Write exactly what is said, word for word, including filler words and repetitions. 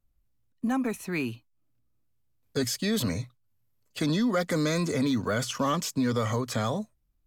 Number three. Excuse me, can you recommend any restaurants near the hotel?